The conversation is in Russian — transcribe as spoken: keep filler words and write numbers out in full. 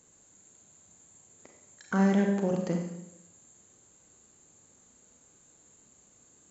аэропорты